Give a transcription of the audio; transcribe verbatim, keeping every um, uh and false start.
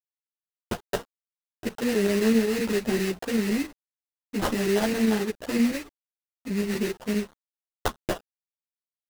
ikumi n'ebiri igana ikumi ijana na rukumi bibiri ikumi